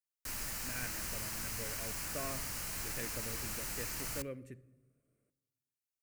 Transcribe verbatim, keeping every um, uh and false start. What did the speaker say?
äänen sanominen voi auttaa, ja seikka voi syntyä keskustelua, mutta sitten